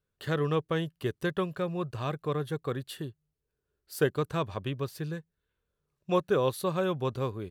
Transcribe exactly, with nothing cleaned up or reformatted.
ଶିକ୍ଷା ଋଣ ପାଇଁ କେତେ ଟଙ୍କା ମୁଁ ଧାର କରଜ କରିଛି, ସେ କଥା ଭାବି ବସିଲେ ମୋତେ ଅସହାୟ ବୋଧ ହୁଏ।